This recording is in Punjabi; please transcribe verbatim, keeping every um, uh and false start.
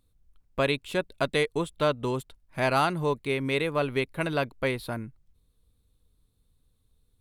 ਪਰੀਕਸ਼ਤ ਅਤੇ ਉਸ ਦਾ ਦੋਸਤ ਹੈਰਾਨ ਹੋ ਕੇ ਮੇਰੇ ਵੱਲ ਵੇਖਣ ਲਗ ਪਏ ਸਨ.